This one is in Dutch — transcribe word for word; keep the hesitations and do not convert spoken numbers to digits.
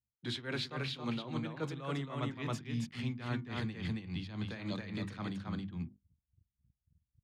Dus er werden straks ondernomen in Catalonië, maar Madrid, Madrid ging daar tegenin. Die zijn meteen, dat gaan we niet, gaan we niet doen.